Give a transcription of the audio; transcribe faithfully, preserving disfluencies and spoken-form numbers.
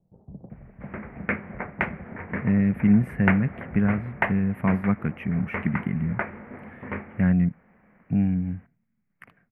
e, filmi sevmek biraz e, fazla kaçıyormuş gibi geliyor. Yani hmm,